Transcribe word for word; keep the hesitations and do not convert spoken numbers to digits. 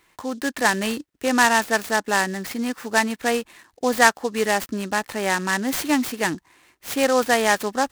खौ दोद्रानै बेमार आजार जाब्ला नोंसिनि खुगानिफ्राय अजा खबिराजनि बाथ्राया मानो सिगां सिगां? सेर अजाया जब्राब